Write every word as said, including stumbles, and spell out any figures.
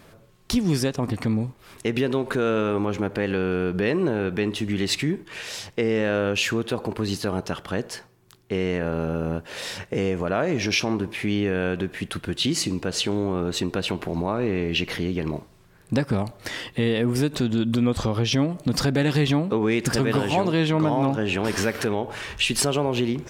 Qui vous êtes en quelques mots ? Eh bien donc, euh, moi je m'appelle Ben, Ben Tugulescu, et euh, je suis auteur, compositeur, interprète. Et, euh, et voilà, et je chante depuis, euh, depuis tout petit, c'est une passion, euh, c'est une passion pour moi, et j'écris également. D'accord. Et vous êtes de, de notre région, notre très belle région. Oui, très belle région. Grande région maintenant. Grande région, exactement. Je suis de Saint-Jean-d'Angély.